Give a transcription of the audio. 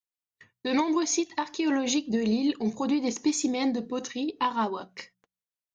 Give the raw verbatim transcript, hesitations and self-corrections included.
De nombreux sites archéologiques de l'île ont produit des spécimens de poterie arawak.